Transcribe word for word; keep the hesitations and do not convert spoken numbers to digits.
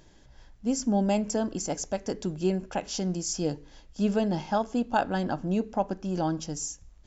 This momentum is expected to gain traction this year given a healthy pipeline of new property launches